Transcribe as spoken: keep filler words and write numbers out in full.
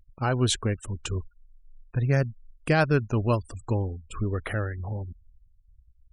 I was grateful, too, that he had gathered the wealth of gold we were carrying home.